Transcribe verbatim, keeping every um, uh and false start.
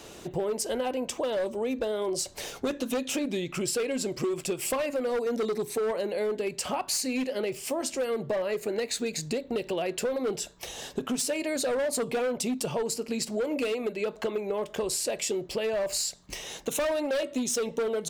points and adding twelve rebounds. With the victory, the Crusaders improved to five and oh in the Little Four and earned a top seed and a first-round bye for next week's Dick Nicolai tournament. The Crusaders are also guaranteed to host at least one game in the upcoming North Coast Section playoffs. The following night, the Saint Bernards